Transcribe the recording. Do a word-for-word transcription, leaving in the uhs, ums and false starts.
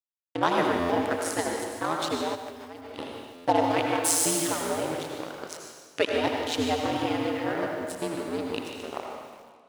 And I have remembered since how she walked behind me, that I might not see how lame she was, but yet she had my hand in hers and seemed to lead me to the